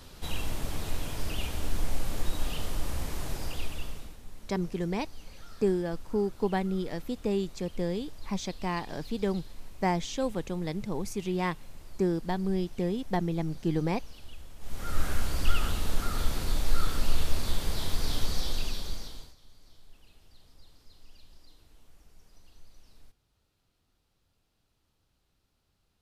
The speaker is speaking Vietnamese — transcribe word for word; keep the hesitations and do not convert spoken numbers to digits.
Trăm km từ khu Kobani ở phía tây cho tới Hasaka ở phía đông và sâu vào trong lãnh thổ Syria từ ba mươi tới ba mươi lăm ki lô mét.